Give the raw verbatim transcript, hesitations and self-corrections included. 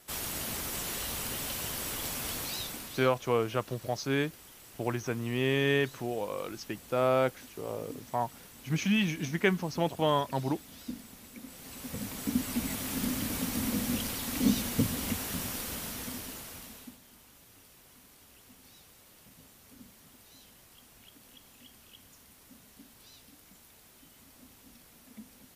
C'est-à-dire, tu vois, Japon-français, pour les animés, pour euh, le spectacle, tu vois. Enfin, je me suis dit, je vais quand même forcément trouver un, un boulot.